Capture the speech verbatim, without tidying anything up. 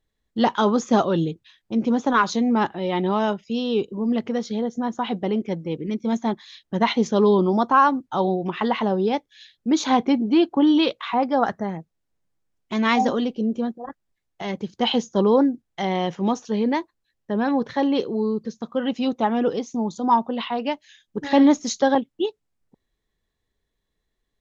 لا بصي هقولك. انت مثلا عشان ما يعني هو في جمله كده شهيره اسمها صاحب بالين كداب، ان انت مثلا فتحتي صالون ومطعم او محل حلويات مش هتدي كل حاجه وقتها. انا عايزه اقول لك ان انت مثلا آه، تفتحي الصالون آه، في مصر هنا، تمام، وتخلي وتستقري فيه وتعملوا اسم وسمعه وكل حاجه، وتخلي مم. الناس تشتغل فيه.